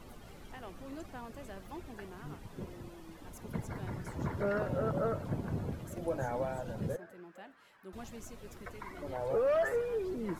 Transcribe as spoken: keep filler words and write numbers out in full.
Alors, pour une autre parenthèse avant qu'on démarre, euh, parce qu'en fait, c'est quand même un sujet de euh, euh, santé mentale. Donc, moi, je vais essayer de le traiter de manière... Oui.